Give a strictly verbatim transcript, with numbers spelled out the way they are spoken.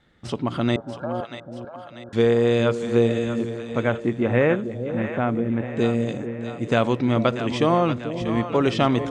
לעשות מחנה, ואז פגשתי את יהל, הייתה באמת התאהבות ממבט ראשון, ומפה לשם